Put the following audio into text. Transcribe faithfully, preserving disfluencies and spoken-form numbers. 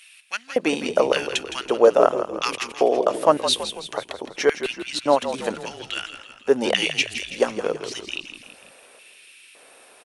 One may be allowed to wonder whether, after all, a fondness for practical joking is not even older than the age of the younger Pliny.